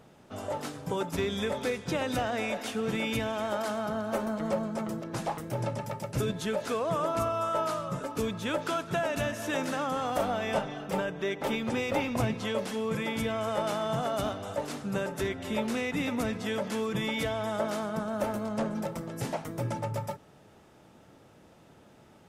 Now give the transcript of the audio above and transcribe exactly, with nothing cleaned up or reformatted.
ओ दिल पे चलाई छुरियां, तुझको तुझको तरसना आया, न देखी मेरी मजबूरियां, न देखी मेरी मजबूरियां।